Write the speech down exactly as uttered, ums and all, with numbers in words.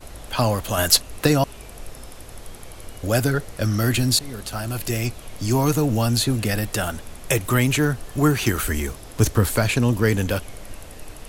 Power plants, they all... Weather, emergency, or time of day, you're the ones who get it done. At Grainger, we're here for you with professional-grade industrial...